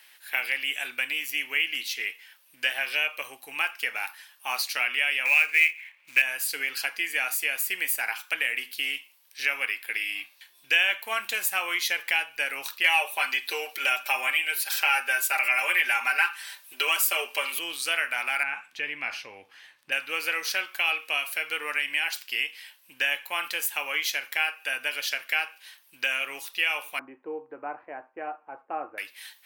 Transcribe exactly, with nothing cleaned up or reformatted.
ښاغلي البنيزي ویلي چې د هغه په حکومت کې به استرالیا یوازې د سویل ختیځ اسیا سیمې سره خپل اړیکې ژورې کړي. د کوانټس هوایي شرکت د روغتیا او خوندیتوب له قوانینو څخه د سرغړونې له امله دوه سوه پنځوس زره ډالره جریمه شو. د دوه زره شل کال په فبرورۍ میاشت کې د کوانټس هوایي شرکت دغه شرکت د روغتیا او خوندیتوب د برخې اتیا استازی